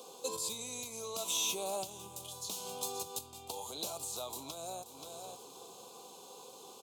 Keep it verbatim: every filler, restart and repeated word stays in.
Тіла вщерть, погляд завмер.